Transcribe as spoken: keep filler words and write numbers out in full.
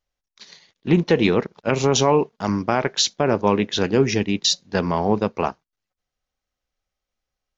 L'interior es resol amb arcs parabòlics alleugerits de maó de pla.